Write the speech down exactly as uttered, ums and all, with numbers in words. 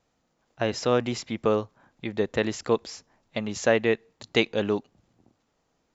I saw these people with the telescopes and decided to take a look